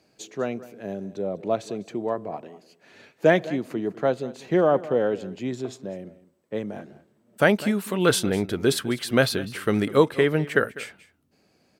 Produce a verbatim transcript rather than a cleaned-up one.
strength and uh, blessing to our bodies. Thank you for your presence. Hear our prayers in Jesus' name. Amen. Thank you for listening to this week's message from the Oak Haven Church.